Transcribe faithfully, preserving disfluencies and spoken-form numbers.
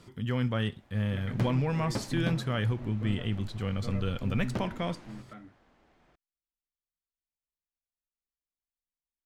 joined by uh, one more master student who I hope will be able to join us on the on the next podcast.